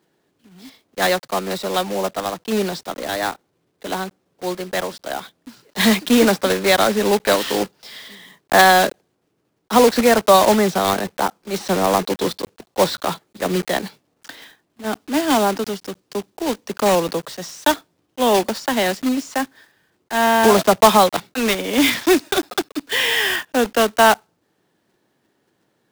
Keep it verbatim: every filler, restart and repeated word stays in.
mm-hmm. ja jotka on myös jollain muulla tavalla kiinnostavia. Ja kyllähän kultin perustaja kiinnostavin vieraisiin lukeutuu. Äh, haluatko kertoa omin sanoin, että missä me ollaan tutustuttu, koska ja miten? No, mehän ollaan tutustuttu kulttikoulutuksessa Loukossa Helsingissä. Ää... Kuulostaa pahalta. Niin. tota,